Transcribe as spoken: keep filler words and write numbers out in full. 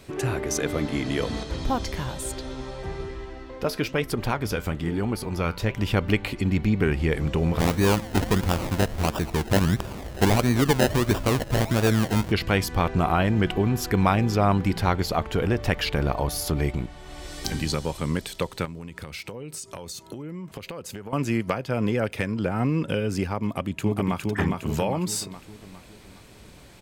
Tagesevangelium Podcast. Das Gespräch zum Tagesevangelium ist unser täglicher Blick in die Bibel hier im Domradio. Ich bin Carsten Beck, herzlich willkommen. Wir laden jede Woche Gesprächspartnerinnen und Gesprächspartner ein, mit uns gemeinsam die tagesaktuelle Textstelle auszulegen. In dieser Woche mit Doktor Monika Stolz aus Ulm. Frau Stolz, wir wollen Sie weiter näher kennenlernen. Sie haben Abitur gemacht, Abitur gemacht in Worms.